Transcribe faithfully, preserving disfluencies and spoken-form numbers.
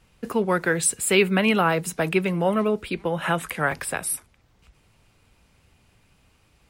Medical workers save many lives by giving vulnerable people healthcare access.